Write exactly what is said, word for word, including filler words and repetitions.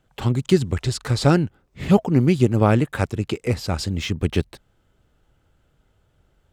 تھۄنگہ كِس بٔٹھس كھسان ہیوٚک نہٕ مےٚ ینہٕ والہِ خطرٕ كہِ احساسہٕ نِشہِ بچِتھ ۔